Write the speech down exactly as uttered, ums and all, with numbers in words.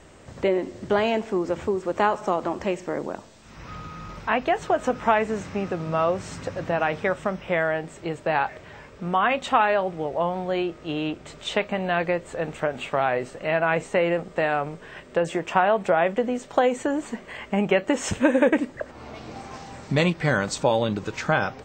then bland foods or foods without salt don't taste very well. I guess what surprises me the most that I hear from parents is that my child will only eat chicken nuggets and French fries. And I say to them, does your child drive to these places and get this food? Many parents fall into the trap